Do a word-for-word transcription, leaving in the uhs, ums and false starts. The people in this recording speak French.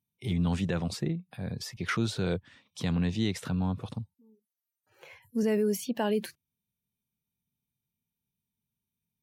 et une envie d'avancer, euh, c'est quelque chose euh, qui, à mon avis, est extrêmement important. Vous avez aussi parlé tout